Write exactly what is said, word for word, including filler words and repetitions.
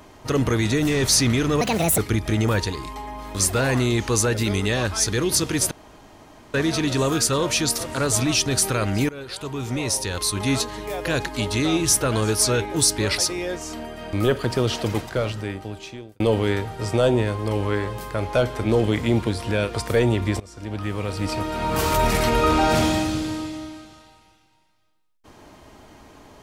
Утром проведения Всемирного конгресса предпринимателей. В здании позади меня соберутся представители деловых сообществ различных стран мира, чтобы вместе обсудить, как идеи становятся успешными. Мне бы хотелось, чтобы каждый получил новые знания, новые контакты, новый импульс для построения бизнеса, либо для его развития.